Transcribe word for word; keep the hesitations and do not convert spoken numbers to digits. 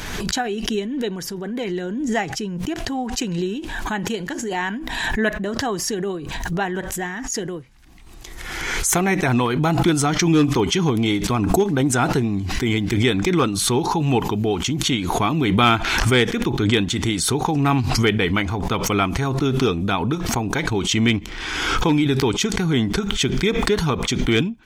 cho ý kiến về một số vấn đề lớn giải trình tiếp thu, chỉnh lý, hoàn thiện các dự án, luật đấu thầu sửa đổi và luật giá sửa đổi. Sáng nay tại Hà Nội, Ban Tuyên giáo Trung ương tổ chức hội nghị toàn quốc đánh giá tình, tình hình thực hiện kết luận số không một của Bộ Chính trị khóa mười ba về tiếp tục thực hiện chỉ thị số không năm về đẩy mạnh học tập và làm theo tư tưởng đạo đức phong cách Hồ Chí Minh. Hội nghị được tổ chức theo hình thức trực tiếp kết hợp trực tuyến.